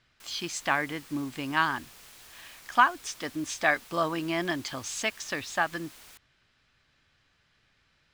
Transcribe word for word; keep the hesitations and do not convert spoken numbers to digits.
She started moving on. Clouds didn't start blowing in until six or seven